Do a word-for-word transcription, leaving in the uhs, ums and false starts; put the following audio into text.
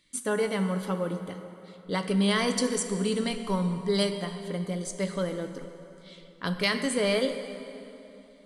Historia de amor favorita, la que me ha hecho descubrirme completa frente al espejo del otro. Aunque antes de él